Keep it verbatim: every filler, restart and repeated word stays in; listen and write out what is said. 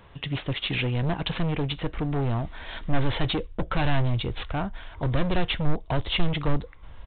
rzeczywistości żyjemy, a czasami rodzice próbują na zasadzie ukarania dziecka odebrać mu, odciąć go od